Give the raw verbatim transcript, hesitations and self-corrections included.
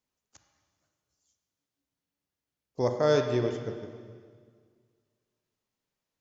плохая девочка ты